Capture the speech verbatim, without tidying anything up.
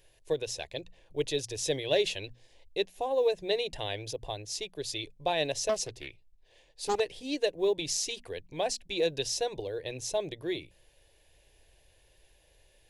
For the second, which is dissimulation, it followeth many times upon secrecy by a necessity, so that he that will be secret must be a dissembler in some degree.